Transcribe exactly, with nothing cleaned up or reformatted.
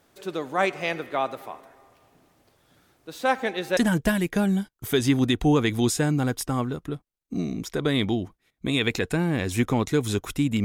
to the right hand of God the Father. The second is that... Tu sais, dans le temps à l'école, là, vous faisiez vos dépôts avec vos scènes dans la petite enveloppe. Là. Mmh, c'était bien beau. Mais avec le temps, à ce vieux compte-là vous a coûté des